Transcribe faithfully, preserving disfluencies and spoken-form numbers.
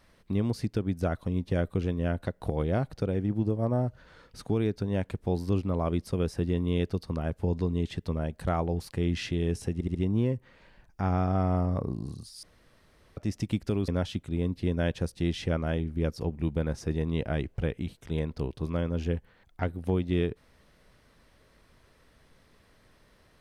Nemusí to byť zákonite akože nejaká koja, ktorá je vybudovaná. Skôr je to nejaké pozdĺžné lavicové sedenie, je to to najpohodlnejšie, to najkráľovskejšie sedenie. A statistiky, ktorú naši klienti je najčastejšie a najviac obľúbené sedenie aj pre ich klientov. To znamená, že ak vojde